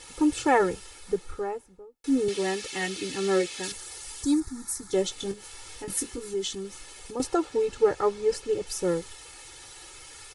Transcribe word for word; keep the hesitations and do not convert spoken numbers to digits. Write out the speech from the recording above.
contrary, the press, both in England and in America, teemed with suggestions and suppositions, most of which were obviously absurd.